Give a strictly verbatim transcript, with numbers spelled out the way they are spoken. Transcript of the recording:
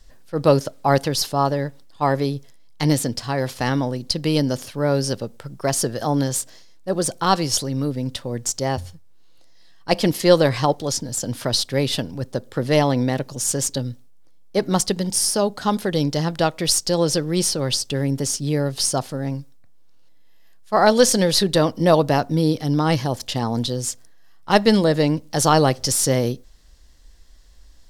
for both Arthur's father, Harvey, and his entire family to be in the throes of a progressive illness that was obviously moving towards death. I can feel their helplessness and frustration with the prevailing medical system. It must have been so comforting to have Doctor Still as a resource during this year of suffering. For our listeners who don't know about me and my health challenges, I've been living, as I like to say,